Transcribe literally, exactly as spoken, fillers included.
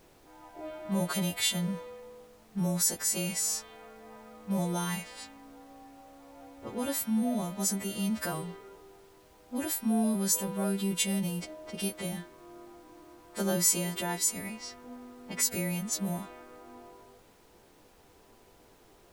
more connection, more success, more life. But what if more wasn't the end goal? What if more was the road you journeyed to get there? Velocia Drive Series. Experience more.